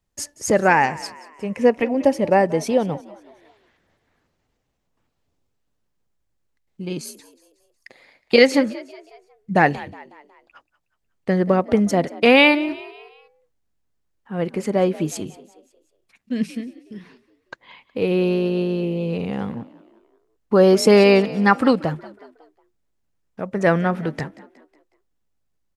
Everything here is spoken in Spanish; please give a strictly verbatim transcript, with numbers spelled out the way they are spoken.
cerradas. Tienen que ser preguntas cerradas de sí o no. Listo. ¿Quieres? em- Dale. Entonces voy a pensar en... A ver qué será difícil. Eh, puede ser una fruta. Voy a pensar en una fruta.